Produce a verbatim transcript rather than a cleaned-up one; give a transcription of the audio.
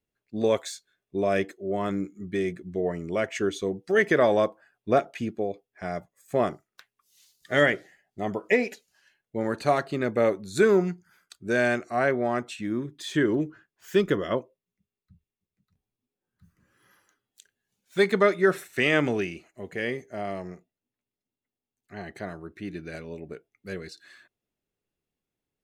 looks like one big boring lecture. So break it all up. Let people have fun. All right. Number eight, when we're talking about Zoom, then I want you to think about think about your family. Okay. Um, I kind of repeated that a little bit. Anyways,